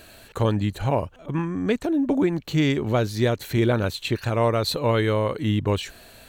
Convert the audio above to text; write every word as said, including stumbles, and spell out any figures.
کاندیدها میتونین بگوین که وضعیت فعلا از چی قرار است؟ آیا ای باز